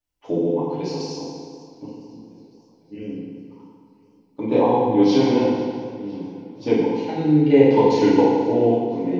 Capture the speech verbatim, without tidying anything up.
보고 막 그랬었어. 음. 근데 어 요즘은 음 이제 뭐 하는 게 더 즐겁고 근데